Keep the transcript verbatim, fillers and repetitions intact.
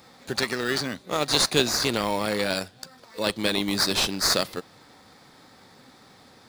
Particular reason? Well, just because, you know, I, uh, like many musicians, suffer